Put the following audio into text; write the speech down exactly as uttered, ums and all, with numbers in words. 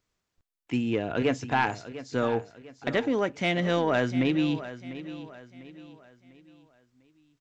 the uh, against the pass. So I definitely like Tannehill as maybe as maybe as maybe